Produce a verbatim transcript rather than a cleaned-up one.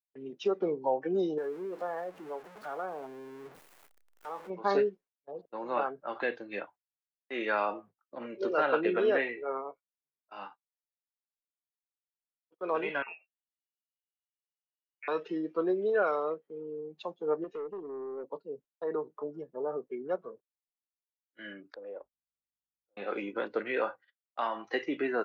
thì chưa từng có cái gì đấy với người ta ấy, thì nó cũng khá là khá là không hay. Đấy, đúng rồi, và... ok, từng hiểu. Thì uh, um, thực ra là, là cái vấn đề là... à. Tôi nói đi nào. À, thì tôi nên nghĩ là um, trong trường hợp như thế thì có thể thay đổi công việc đó là hợp lý nhất rồi. Ừ, tôi hiểu. Hiểu ý với Tuấn Huy rồi. Um, thế thì bây giờ